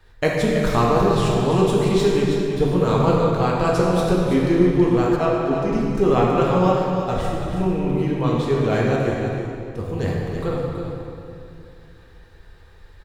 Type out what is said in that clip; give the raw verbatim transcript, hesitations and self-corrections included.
একজন খাবারের সমালোচক হিসেবে যখন আমার কাঁটা চামচটা প্লেটের উপর রাখা অতিরিক্ত রান্না হওয়া আর শুকনো মুরগির মাংসের গায়ে লাগে, তখন এক প্রকার